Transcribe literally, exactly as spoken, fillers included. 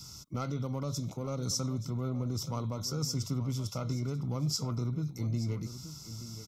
Nati tomatoes in Kolar S L with Tribhuvan Mandi small boxes, sixty rupees starting rate, one seventy rupees ending rate.